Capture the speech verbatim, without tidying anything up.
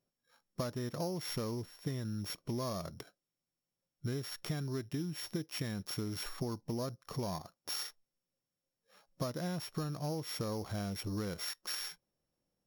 but it also thins blood. This can reduce the chances for blood clots. But aspirin also has risks.